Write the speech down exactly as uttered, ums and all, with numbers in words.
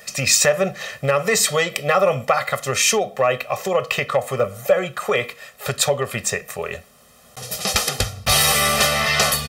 sixty-seven. Now this week, now that I'm back after a short break, I thought I'd kick off with a very quick photography tip for you.